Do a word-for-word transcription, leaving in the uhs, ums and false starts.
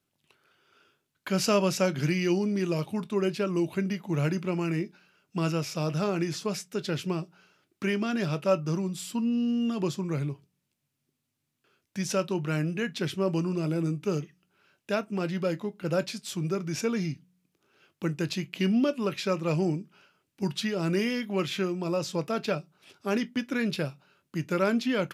कसाबसा घरी येऊन मी लाकूड तोड्याच्या लोखंडी कुऱ्हाडीप्रमाणे माझा साधा आणि स्वस्त चष्मा प्रेमाने हातात धरून सुन्न बसून राहिलो. तिचा तो ब्रँडेड चष्मा बनून आल्यानंतर त्यात माझी बायको कदाचित सुंदर दिसेलही, पण त्याची किंमत लक्षात राहून पुढची अनेक वर्ष मला स्वतःच्या आणि पितरेंच्या पितरांची आठवण